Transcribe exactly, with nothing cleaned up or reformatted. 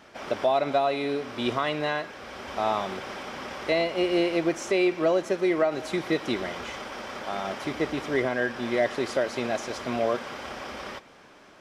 the bottom value behind that, um, and it, it would stay relatively around the two fifty range. Uh, two fifty, three hundred, you actually start seeing that system work.